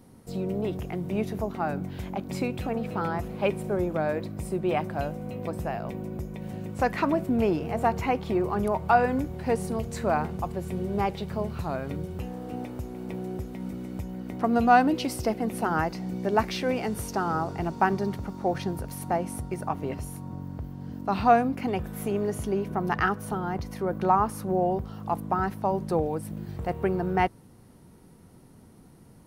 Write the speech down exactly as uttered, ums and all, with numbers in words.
Unique and beautiful home at two twenty-five Heytesbury Road, Subiaco, for sale. So come with me as I take you on your own personal tour of this magical home. From the moment you step inside, the luxury and style and abundant proportions of space is obvious. The home connects seamlessly from the outside through a glass wall of bifold doors that bring the magic